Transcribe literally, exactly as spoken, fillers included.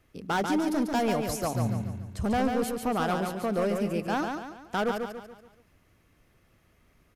마지노선 따위 없어. 전하고 싶어 말하고 싶어 너의 세계가 나로